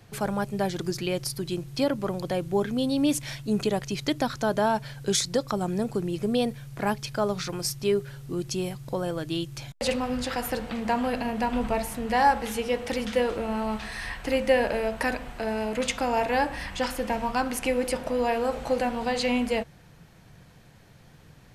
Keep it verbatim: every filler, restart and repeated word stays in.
форматында жүргізіледі. Студенттер бұрынғыдай бормен емес, интерактивті тақтада үш дэ қаламның көмегімен практикалық жұмыс істеу өте қолайлы дейді. жиырмасыншы ғасырдың даму барысында біздегі три дэ ручкалары жақсы дамыған, бізге өте қолайлы қолдануға және де